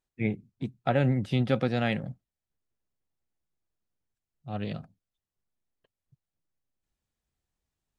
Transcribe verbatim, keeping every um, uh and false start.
え、いあれはジンジャパじゃないの？あるやん。